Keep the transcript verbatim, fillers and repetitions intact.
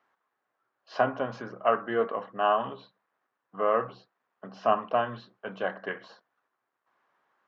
Sentences are built of nouns, verbs, and sometimes adjectives.